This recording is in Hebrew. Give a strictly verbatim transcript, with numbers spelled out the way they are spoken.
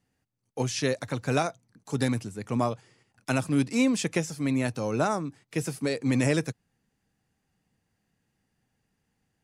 או שהכלכלה קודמת לזה. כלומר, אנחנו יודעים שכסף מניע את העולם, כסף מנהל את